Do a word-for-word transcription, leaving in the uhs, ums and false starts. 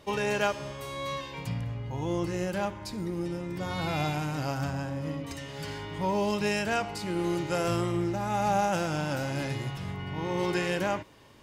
Hold it up, hold it up to the light. Hold it up to the light. Hold it up.